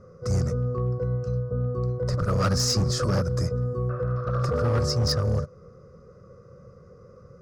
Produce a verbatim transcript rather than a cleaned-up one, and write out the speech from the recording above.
tiene de probar sin suerte, de probar sin sabor.